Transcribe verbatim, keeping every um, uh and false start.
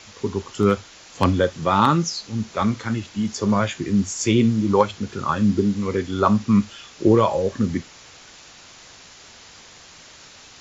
Produkte von LEDVANCE und dann kann ich die zum Beispiel in Szenen, die Leuchtmittel einbinden oder die Lampen oder auch eine